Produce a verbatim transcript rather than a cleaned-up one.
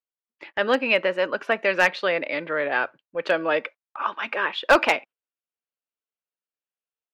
I'm looking at this. It looks like there's actually an Android app, which I'm like, oh my gosh. Okay.